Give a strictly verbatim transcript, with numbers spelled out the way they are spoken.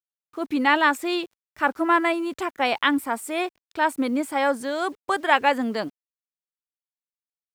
होफिनालासै खारखोमानायनि थाखाय आं सासे क्लासमेटनि सायाव जोबोद रागा जोंदों!